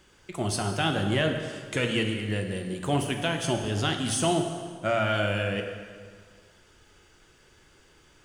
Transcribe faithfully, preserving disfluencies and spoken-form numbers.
Qu'on s'entend, Daniel, que y a les, les, les constructeurs qui sont présents, ils sont... Euh,